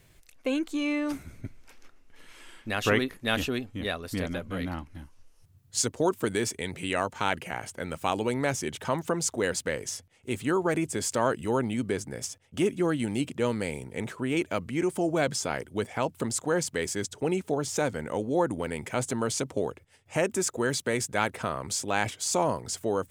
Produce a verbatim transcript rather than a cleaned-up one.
Thank you. Now should we? Now yeah, should we? Yeah, yeah let's yeah, take no, that break. Now, now. Support for this N P R podcast and the following message come from Squarespace. If you're ready to start your new business, get your unique domain and create a beautiful website with help from Squarespace's twenty-four seven award-winning customer support. Head to squarespace dot com slash songs for a